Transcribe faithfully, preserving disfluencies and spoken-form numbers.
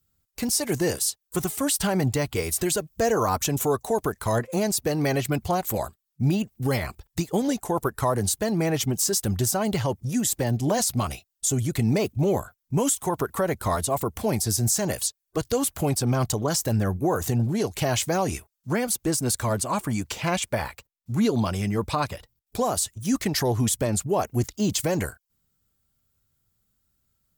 Consider this. For the first time in decades, there's a better option for a corporate card and spend management platform. Meet Ramp, the only corporate card and spend management system designed to help you spend less money so you can make more. Most corporate credit cards offer points as incentives, but those points amount to less than their worth in real cash value. Ramp's business cards offer you cash back, real money in your pocket. Plus, you control who spends what with each vendor.